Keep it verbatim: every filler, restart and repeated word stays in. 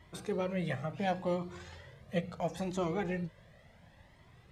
उसके बाद में यहाँ पे आपको एक ऑप्शन शो होगा रेड